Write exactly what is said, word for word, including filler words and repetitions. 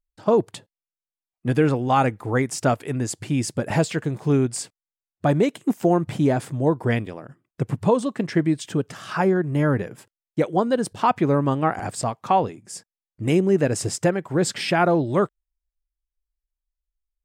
hoped. Now, there's a lot of great stuff in this piece, but Hester concludes, by making Form P F more granular, the proposal contributes to a tired narrative, yet one that is popular among our A F S O C colleagues, namely that a systemic risk shadow lurks